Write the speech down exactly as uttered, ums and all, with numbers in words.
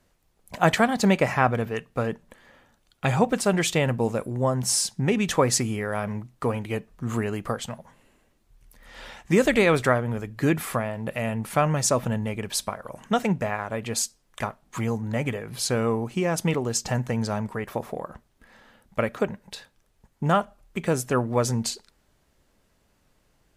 I try not to make a habit of it, but I hope it's understandable that once, maybe twice a year, I'm going to get really personal. The other day I was driving with a good friend and found myself in a negative spiral. Nothing bad, I just got real negative, so he asked me to list ten things I'm grateful for. But I couldn't. Not because there wasn't